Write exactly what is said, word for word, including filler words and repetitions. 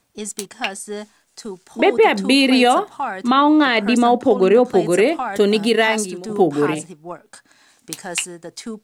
is because to pull the two plates apart, the person pulling the plates apart uh, has to do positive work. Because uh, the two